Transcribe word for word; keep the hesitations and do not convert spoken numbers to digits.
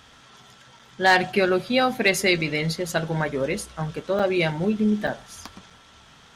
La arqueología ofrece evidencias algo mayores, aunque todavía muy limitadas.